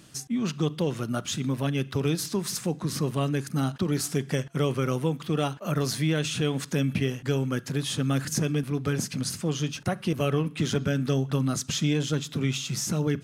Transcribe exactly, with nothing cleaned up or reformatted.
już gotowe na przyjmowanie turystów sfokusowanych na turystykę rowerową, która rozwija się w tempie geometrycznym, a chcemy w Lubelskiem stworzyć takie warunki, że będą do nas przyjeżdżać turyści z całej